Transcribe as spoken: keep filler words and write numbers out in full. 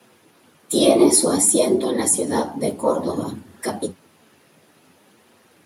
Tiene su asiento en la ciudad de Córdoba, capital.